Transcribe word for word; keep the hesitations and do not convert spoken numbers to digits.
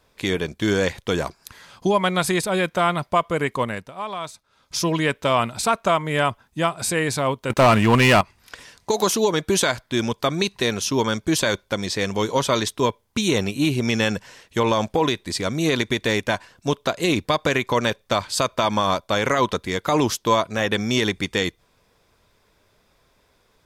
työntekijöiden työehtoja. Huomenna siis ajetaan paperikoneita alas, suljetaan satamia ja seisautetaan junia. Koko Suomi pysähtyy, mutta miten Suomen pysäyttämiseen voi osallistua pieni ihminen, jolla on poliittisia mielipiteitä, mutta ei paperikonetta, satamaa tai rautatiekalustoa näiden mielipiteitä